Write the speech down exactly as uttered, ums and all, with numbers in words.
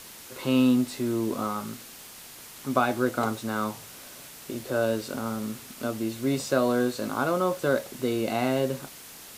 pain to um, buy brick arms now because um, of these resellers, and I don't know if they they add